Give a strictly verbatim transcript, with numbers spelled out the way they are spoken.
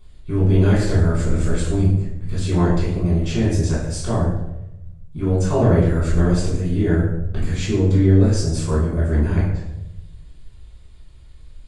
You will be nice to her for the first week, because you aren't taking any chances at the start. You will tolerate her for the rest of the year, because she will do your lessons for you every night.